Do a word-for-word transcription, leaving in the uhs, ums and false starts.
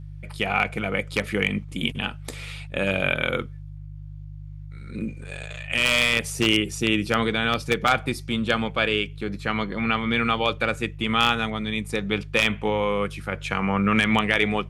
vecchia, che la vecchia Fiorentina. Eh, eh sì, sì, diciamo che dalle nostre parti spingiamo parecchio, diciamo che una, almeno una volta alla settimana, quando inizia il bel tempo, ci facciamo, non è magari molto